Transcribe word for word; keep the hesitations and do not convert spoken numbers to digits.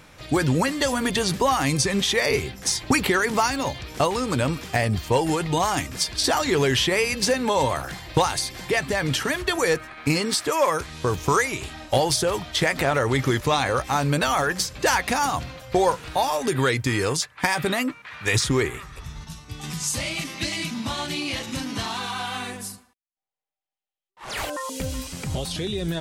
With Window Images blinds and shades. We carry vinyl, aluminum, and faux wood blinds, cellular shades, and more. Plus, get them trimmed to width in-store for free. Also, check out our weekly flyer on menards dot com for all the great deals happening this week. Save big money at Menards. Australia में